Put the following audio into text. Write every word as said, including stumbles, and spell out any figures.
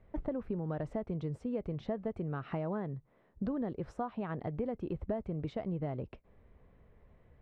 تتمثل في ممارسات جنسية شاذة مع حيوان دون الإفصاح عن أدلة إثبات بشأن ذلك.